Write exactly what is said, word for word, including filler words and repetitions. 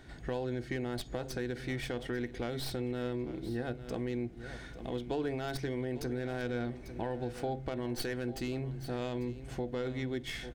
roll in a few nice putts, I hit a few shots really close, and um, yeah, I mean, I was building nicely momentum. Then I had a horrible four putt on seventeen um, for bogey, which